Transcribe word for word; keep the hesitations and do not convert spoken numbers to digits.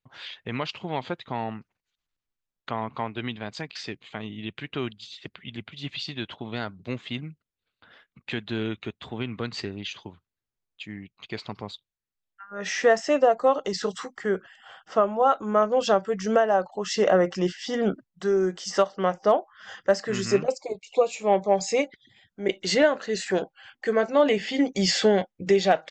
Et moi, je trouve en fait qu'en qu'en qu'en deux mille vingt-cinq, c'est, enfin, il est plutôt, c'est plus- il est plus difficile de trouver un bon film que de que de trouver une bonne série, je trouve. Tu, qu'est-ce que t'en penses? Euh, je suis assez d'accord et surtout que, enfin moi maintenant j'ai un peu du mal à accrocher avec les films de qui sortent maintenant parce que je sais Mhm. pas ce que toi tu vas en penser, mais j'ai l'impression que maintenant les films ils sont déjà